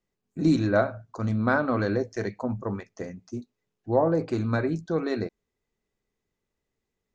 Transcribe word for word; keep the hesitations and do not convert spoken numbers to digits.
Lilla, con in mano le lettere compromettenti, vuole che il marito le legga.